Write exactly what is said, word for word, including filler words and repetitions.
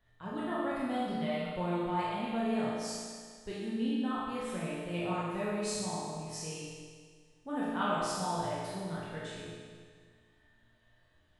I would not recommend an egg boiled by anybody else, but you need not be afraid, they are very small, you see. One of our small eggs will not hurt you.